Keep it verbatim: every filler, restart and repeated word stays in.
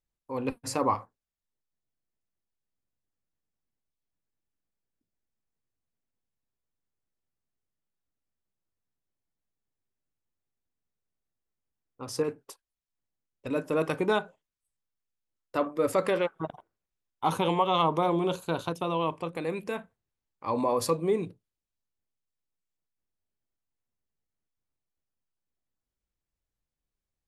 ولا سبعة؟ آه، ست. تلاتة تلاتة كده. طب فاكر آخر مرة بايرن ميونخ خد فيها دوري أبطال كان إمتى؟ أو ما قصاد مين؟